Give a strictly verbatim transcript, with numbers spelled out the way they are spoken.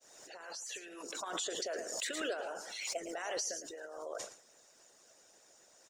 passed through Ponchatoula and Madisonville.